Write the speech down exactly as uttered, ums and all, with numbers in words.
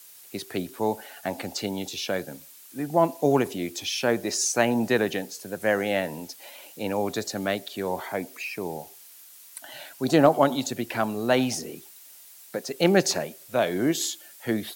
his people and continue to show them. We want all of you to show this same diligence to the very end in order to make your hope sure. We do not want you to become lazy, but to imitate those who